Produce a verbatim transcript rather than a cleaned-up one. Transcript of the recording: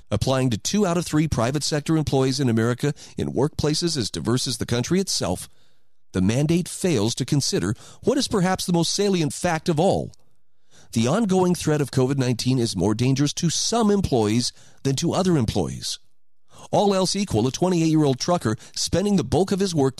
applying to two out of three private sector employees in America in workplaces as diverse as the country itself, the mandate fails to consider what is perhaps the most salient fact of all. The ongoing threat of COVID nineteen is more dangerous to some employees than to other employees. All else equal, a twenty-eight-year-old trucker spending the bulk of his workday